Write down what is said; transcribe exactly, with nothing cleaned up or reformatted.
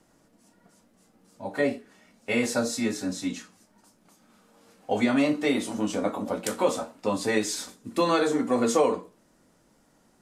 ¿Ok? Es así de sencillo. Obviamente eso funciona con cualquier cosa. Entonces, tú no eres mi profesor.